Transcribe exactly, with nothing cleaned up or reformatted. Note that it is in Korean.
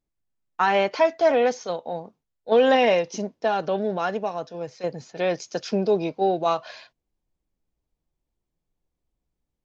아예 탈퇴를 했어. 어. 원래 진짜 너무 많이 봐가지고 에스엔에스를 진짜 중독이고 막